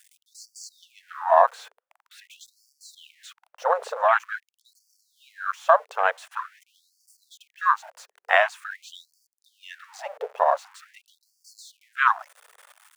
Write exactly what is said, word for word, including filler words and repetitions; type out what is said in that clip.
Hawks, joints enlargement are sometimes found in deposits, as for example, in zinc deposits in the Valley.